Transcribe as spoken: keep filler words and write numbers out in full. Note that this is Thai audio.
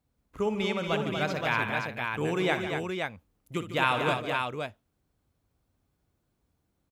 พรุ่งนี้มันวันหยุดราชการราชการรู้หรือยังรู้หรือยังหยุดยาวด้วยยาวด้วย